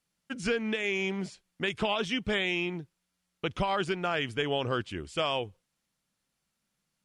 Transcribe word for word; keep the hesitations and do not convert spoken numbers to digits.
Words and names may cause you pain, but cars and knives, they won't hurt you. So